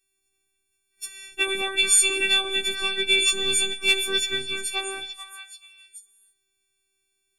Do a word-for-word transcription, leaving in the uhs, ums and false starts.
Now we are receiving our congregation was in the first Corinthians five.